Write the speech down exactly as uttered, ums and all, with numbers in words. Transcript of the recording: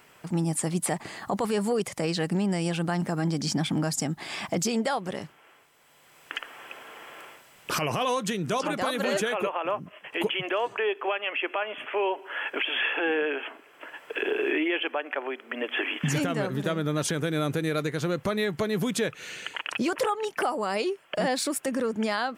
W Miniecowice opowie wójt tejże gminy. Jerzy Bańka będzie dziś naszym gościem. Dzień dobry. Halo, halo, dzień dobry, dzień panie dobry. Wójcie. Halo, halo. Dzień dobry, kłaniam się państwu. Jerzy Bańka, wójt gminy Cewice. Witamy, witamy na naszej antenie, na antenie Radia K S Z. Panie, panie wójcie. Jutro Mikołaj, szóstego grudnia.